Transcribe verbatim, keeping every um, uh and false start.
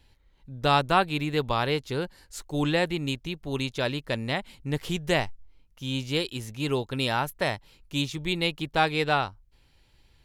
दादागिरी दे बारे च स्कूलै दी नीति पूरी चाल्ली कन्नै नखिद्ध ऐ की जे इसगी रोकने आस्तै किश बी नेईं कीता गेदा।